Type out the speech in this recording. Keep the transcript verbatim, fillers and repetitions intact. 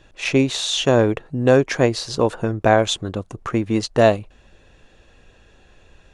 She showed no traces of her embarrassment of the previous day.